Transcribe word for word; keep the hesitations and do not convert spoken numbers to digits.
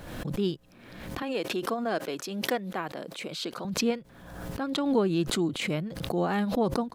目的。它也提供了北京更大的诠释空间。当中国以主权、国安或公共